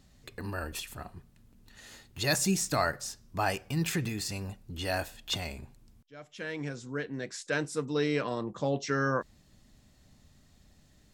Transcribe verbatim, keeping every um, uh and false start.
emerged from. Jesse starts by introducing Jeff Chang. Jeff Chang has written extensively on culture.